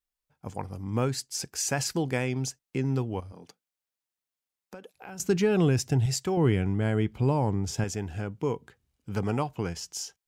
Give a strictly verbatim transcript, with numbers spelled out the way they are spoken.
of one of the most successful games in the world. But as the journalist and historian Mary Polon says in her book, The Monopolists,